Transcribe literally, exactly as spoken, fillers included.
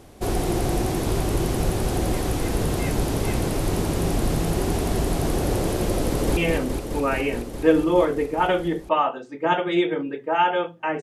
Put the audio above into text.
I am who I am. The Lord, the God of your fathers, the God of Abraham, the God of Isaac.